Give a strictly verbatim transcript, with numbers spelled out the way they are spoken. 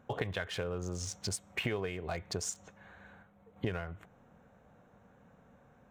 conjecture. This is just purely like just, you know,